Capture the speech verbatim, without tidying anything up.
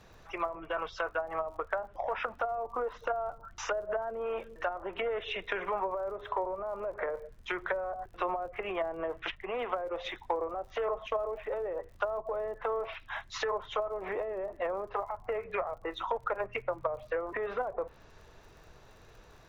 مامدان و سەردانیمان بکەن. خۆشم تاوەکو ئێستا سەردانی تاقیگەیەکی توشبوون بە ڤایرۆسی کۆڕۆنام نەکرد، چونکە تۆمارکردنی یان پشتکردنی ڤایرۆسی کۆڕۆنا سێ ڕۆژ چوار ڕۆژی ئەوێ، تاوەکو ئەوێتەوەش سێ ڕۆژ چوار ڕۆژی ئەوێ، ئێمە تۆ هەفتەیەک دوو هەفتەی خۆ کەرەنتیکەم باشترە و پێویست ناکەم.